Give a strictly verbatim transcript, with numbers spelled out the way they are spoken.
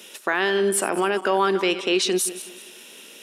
friends. I want to go on vacations.